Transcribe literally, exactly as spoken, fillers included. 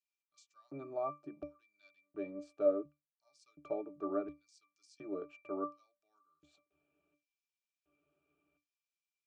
A strong and lofty boarding netting being stowed also told of the readiness of the Sea Witch to repel boarders.